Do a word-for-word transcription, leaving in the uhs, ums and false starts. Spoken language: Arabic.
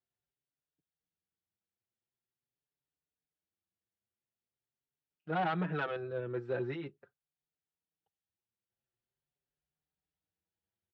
لا يا عم، احنا من من الزقازيق.